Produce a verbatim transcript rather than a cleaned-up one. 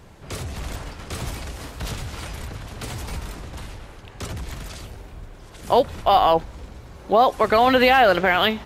Oh, uh-oh. Well, we're going to the island, apparently.